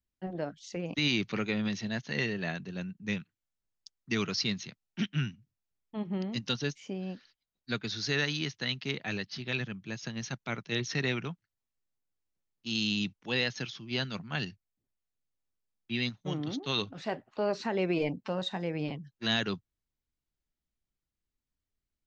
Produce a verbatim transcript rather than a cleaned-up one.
Sí. Sí, por lo que me mencionaste de la, de la, de, de neurociencia. Ujú, Entonces, sí. lo que sucede ahí está en que a la chica le reemplazan esa parte del cerebro y puede hacer su vida normal. Viven juntos Mm. todos. O sea, todo sale bien, todo sale bien. Claro,